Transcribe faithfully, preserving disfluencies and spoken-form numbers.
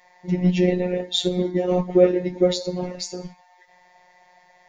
Di mio genere somigliano a quelli di questo maestro.